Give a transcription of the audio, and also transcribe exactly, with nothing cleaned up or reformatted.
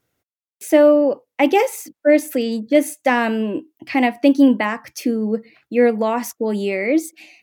So, I guess firstly, just um, kind of thinking back to your law school years,